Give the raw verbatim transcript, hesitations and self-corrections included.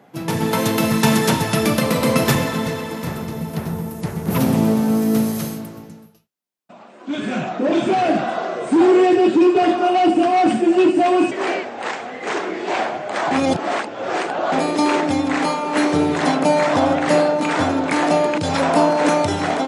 Dostlar, Suriye'de tüm dakikalar savaş bizim savaş.